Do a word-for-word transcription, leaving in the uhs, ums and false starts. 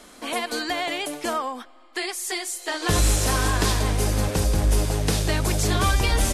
Have let it go. This is the last time that we talk.